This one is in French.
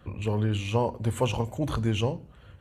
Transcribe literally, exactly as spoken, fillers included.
Genre les gens, des fois je rencontre des gens